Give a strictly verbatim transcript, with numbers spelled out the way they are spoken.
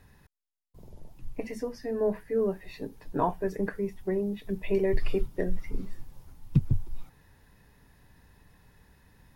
It is also more fuel efficient and offers increased range and payload capabilities.